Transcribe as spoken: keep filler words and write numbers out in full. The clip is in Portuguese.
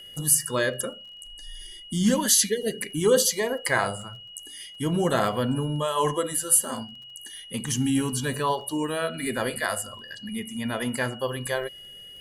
de bicicleta e eu a chegar a, eu a chegar a casa, eu morava numa urbanização em que os miúdos naquela altura, ninguém estava em casa, aliás, ninguém tinha nada em casa para brincar.